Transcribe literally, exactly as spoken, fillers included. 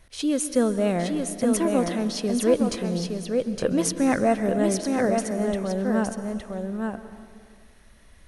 She is still there, she is still and several there. times she has, written to, times me. She has written to but me. But Miss Brant read her letters first and then tore them up.